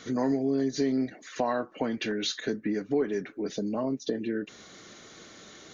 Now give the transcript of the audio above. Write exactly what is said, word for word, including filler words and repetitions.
Normalizing far pointers could be avoided with a non-standard